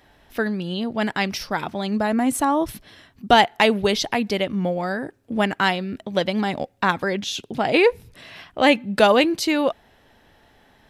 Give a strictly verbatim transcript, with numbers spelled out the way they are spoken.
for me when I'm traveling by myself, but I wish I did it more when I'm living my average life. Like going to